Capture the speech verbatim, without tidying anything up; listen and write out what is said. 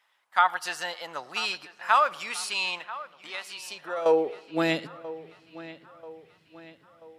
conferences in, in the league. How have you seen the S E C grow when when when